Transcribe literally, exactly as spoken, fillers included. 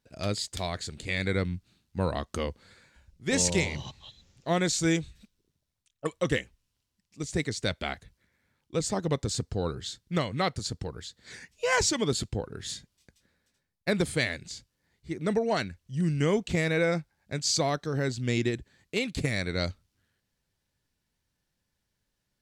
us talk some Canada, Morocco. This oh. game, honestly, okay, let's take a step back. Let's talk about the supporters. No, not the supporters. Yeah, some of the supporters and the fans. He, number one, you know Canada and soccer has made it in Canada